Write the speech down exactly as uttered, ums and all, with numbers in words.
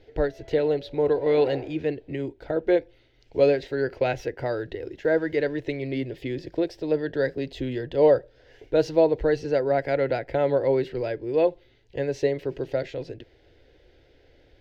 parts, the tail lamps, motor oil, and even new carpet. Whether it's for your classic car or daily driver, get everything you need in a few easy clicks delivered directly to your door. Best of all, the prices at rock auto dot com are always reliably low, and the same for professionals and